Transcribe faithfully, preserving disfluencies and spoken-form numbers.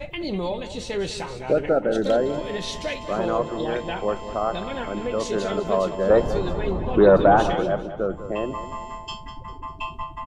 Anymore, let's just hear a sound out What's of it. Up, everybody? In a straight Ryan Alter here, like Sports Talk, Unfiltered, Unapologetic. We are back for episode ten.